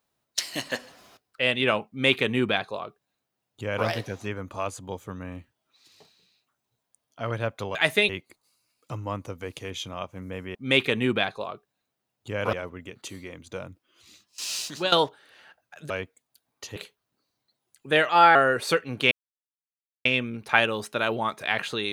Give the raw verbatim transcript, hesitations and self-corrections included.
and, you know, make a new backlog. Yeah, I don't right. think that's even possible for me. I would have to like I think, take a month of vacation off and maybe make a new backlog. Yeah, I, I would get two games done. Well, like take there are certain game game titles that I want to actually